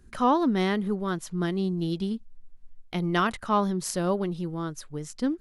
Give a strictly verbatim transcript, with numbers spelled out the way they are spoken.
Call a man who wants money needy, and not call him so when he wants wisdom?